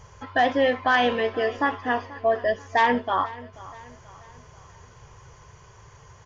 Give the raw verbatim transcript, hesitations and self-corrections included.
Experimental environment is sometimes called a sandbox.